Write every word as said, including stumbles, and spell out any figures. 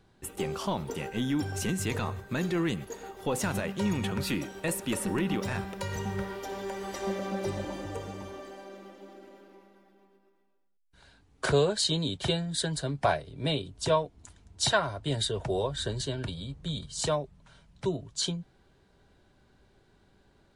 点 com 点 a u 闲斜杠 Mandarin 或下载应用程序 S B S Radio App。可喜你天生成百媚娇，恰便是活神仙离碧霄。杜青。